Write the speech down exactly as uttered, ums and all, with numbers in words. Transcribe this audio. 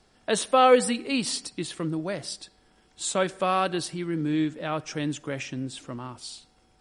As far as the east is from the west, so far does he remove our transgressions from us.